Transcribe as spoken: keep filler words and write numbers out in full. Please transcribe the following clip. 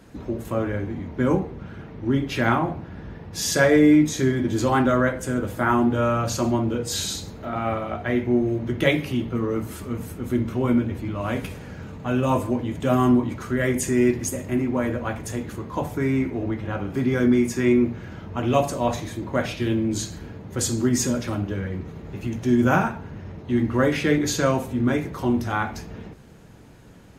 portfolio that you've built, reach out, say to the design director, the founder, someone that's uh, able, the gatekeeper of, of, of employment, if you like, I love what you've done, what you've created. Is there any way that I could take you for a coffee, or we could have a video meeting? I'd love to ask you some questions for some research I'm doing. If you do that, you ingratiate yourself, you make a contact,